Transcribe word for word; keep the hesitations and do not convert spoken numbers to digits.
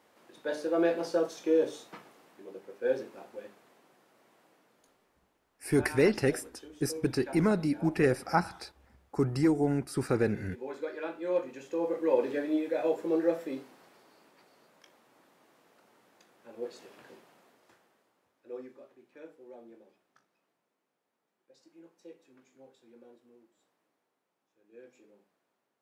It's best if I make myself scarce. Your mother prefers it that way. Für Quelltext ist bitte immer die U T F acht Kodierung zu verwenden. You've always got your Auntie Audrey just over at road. Did you ever need to get out from under her feet? I know it's difficult. I know you've got to be careful around your man. Best if you not take too much notice of your man's moods. It's her nerves, you know.